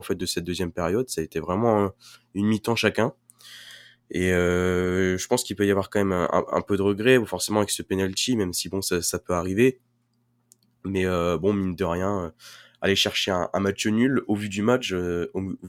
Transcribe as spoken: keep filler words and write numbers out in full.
en fait de cette deuxième période. Ça a été vraiment un, une mi-temps chacun. Et euh, je pense qu'il peut y avoir quand même un, un, un peu de regret, forcément avec ce penalty, même si bon ça, ça peut arriver. Mais euh, bon, mine de rien, euh, aller chercher un, un match nul au vu du match, euh, au,